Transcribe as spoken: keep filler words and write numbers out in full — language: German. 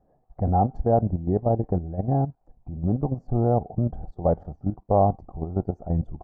Genannt werden die jeweilige Länge, die Mündungshöhe und, soweit verfügbar, die Größe des Einzugs.